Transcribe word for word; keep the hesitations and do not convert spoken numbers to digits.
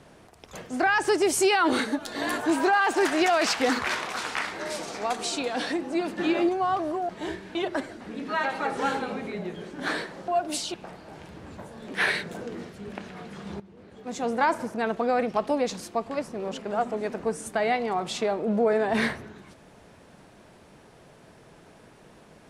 Здравствуйте всем! Здравствуйте, девочки! Вообще, девки, я не могу. Я... Не плачь, классно выглядишь. Вообще. Ну что, здравствуйте, наверное, поговорим потом. Я сейчас успокоюсь немножко, да, а то у меня такое состояние вообще убойное.